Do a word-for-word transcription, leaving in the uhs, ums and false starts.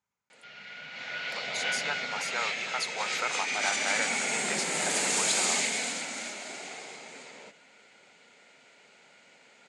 Cuando se hacían demasiado viejas o enfermas para atraer a los clientes, las expulsaban.